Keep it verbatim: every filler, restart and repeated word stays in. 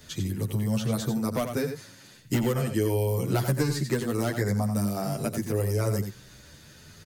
sí, lo tuvimos en la segunda parte. Y bueno, yo la gente sí que es verdad que demanda la titularidad de